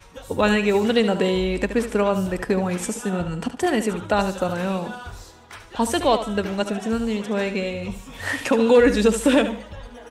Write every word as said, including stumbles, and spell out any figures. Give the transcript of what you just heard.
어, 만약에 오늘이나 내일 넷플릭스 들어갔는데 그 영화 있었으면 탑텐에 지금 있다 하셨잖아요. 봤을 것 같은데 뭔가 지금 진호님이 저에게 경고를 주셨어요.